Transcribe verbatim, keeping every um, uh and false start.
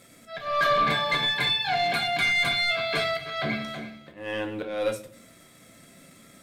And uh, that's the